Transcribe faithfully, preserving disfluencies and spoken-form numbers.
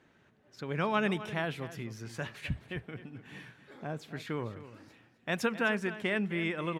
So we don't want any casualties this afternoon, that's for sure. And sometimes it can be a little